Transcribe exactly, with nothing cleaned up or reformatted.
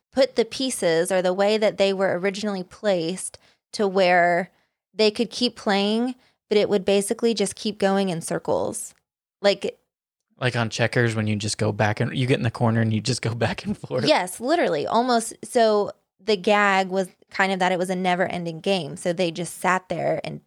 put the pieces or the way that they were originally placed to where they could keep playing, but it would basically just keep going in circles. Like like on checkers when you just go back and you get in the corner and you just go back and forth. Yes, literally. Almost. So the gag was kind of that it was a never ending game. So they just sat there and